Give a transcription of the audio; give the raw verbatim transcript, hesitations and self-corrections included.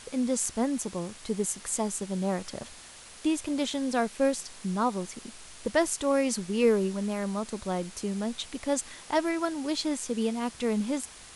indispensable to the success of a narrative. These conditions are first, novelty. The best stories weary when they are multiplied too much because everyone wishes to be an actor in his